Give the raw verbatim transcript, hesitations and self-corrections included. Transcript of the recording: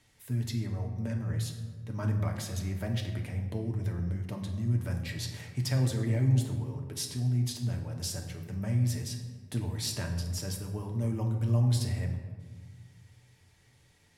thirty-year-old memories. The man in black says he eventually became bored with her and moved on to new adventures. He tells her he owns the world, but still needs to know where the centre of the maze is. Dolores stands and says the world no longer belongs to him.